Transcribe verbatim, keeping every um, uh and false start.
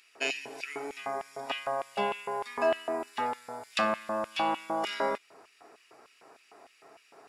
through.